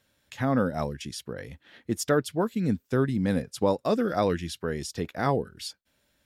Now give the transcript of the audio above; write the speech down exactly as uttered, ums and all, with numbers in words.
counter-allergy spray. It starts working in thirty minutes, while other allergy sprays take hours.